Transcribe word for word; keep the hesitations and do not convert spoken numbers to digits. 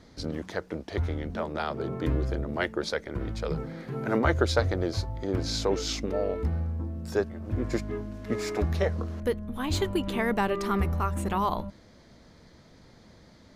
And you kept them ticking until now they'd be within a microsecond of each other. And a microsecond is, is so small that you just, you just don't care. But why should we care about atomic clocks at all?